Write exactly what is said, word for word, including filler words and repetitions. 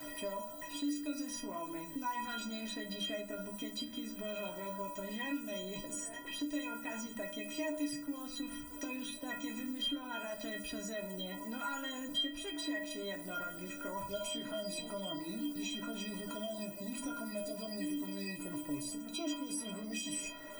Wszystko ze słomy. Najważniejsze dzisiaj to bukieciki zbożowe, bo to ziemne jest. Przy tej okazji takie kwiaty z kłosów, to już takie wymyślone raczej przeze mnie. No ale się przykrzy, jak się jedno robi w koło. Ja przyjechałem z ikonami. Jeśli chodzi o wykonanie, nikt taką metodą nie wykonuje ikon w Polsce. Ciężko jest też wymyślić